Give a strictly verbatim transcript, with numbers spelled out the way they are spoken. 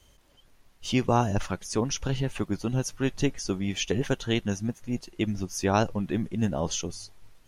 Hier war er Fraktionssprecher für Gesundheitspolitik sowie stellvertretendes Mitglied im Sozial- und im Innenausschuss.